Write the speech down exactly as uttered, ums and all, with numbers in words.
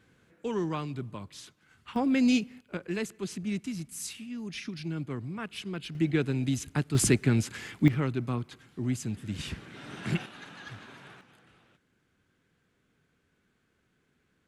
all around the box. How many uh, less possibilities? It's huge, huge number, much, much bigger than these attoseconds we heard about recently.